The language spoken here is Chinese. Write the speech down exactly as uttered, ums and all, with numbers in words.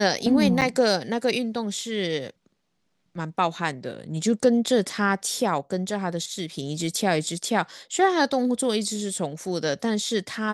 呃，因为那嗯个那个运动是蛮爆汗的，你就跟着他跳，跟着他的视频一直跳一直跳。虽然他的动作一直是重复的，但是他